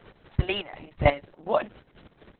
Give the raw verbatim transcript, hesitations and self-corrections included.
Selena, who says, what